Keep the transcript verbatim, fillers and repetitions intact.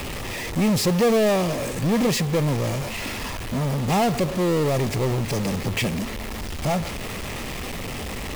ಇನ್ನು ಸದ್ಯದ ಲೀಡರ್ಶಿಪ್ ಅನ್ನೋದು ಭಾಳ ತಪ್ಪು ದಾರಿ ತಗೊಂಡು ಹೋಗ್ತಾ ಇದ್ದಾರೆ ಪಕ್ಷನ.